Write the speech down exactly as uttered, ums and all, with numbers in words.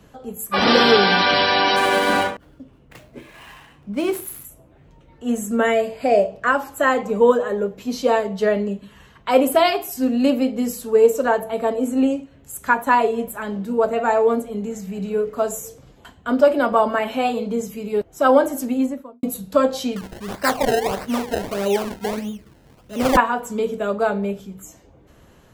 It's glowing. This is my hair after the whole alopecia journey. I decided to leave it this way so that I can easily scatter it and do whatever I want in this video, because I'm talking about my hair in this video. So I want it to be easy for me to touch it, to scatter it as much as I want. Then whenever I have to make it, I'll go and make it.